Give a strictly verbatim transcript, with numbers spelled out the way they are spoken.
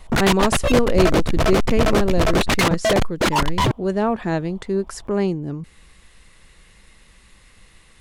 I must feel able to dictate my letters to my secretary without having to explain them.